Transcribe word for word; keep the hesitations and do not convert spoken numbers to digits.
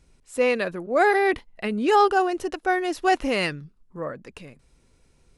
"Say another word, and you'll go into the furnace with him," roared the king.